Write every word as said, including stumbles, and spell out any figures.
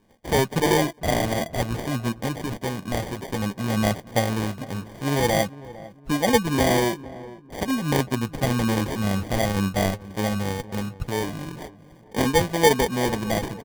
So today, uh, I received an interesting message from an E M S colleague in Florida who wanted to know how do you make the determination on hiring back former employees. And there's a little bit more to the message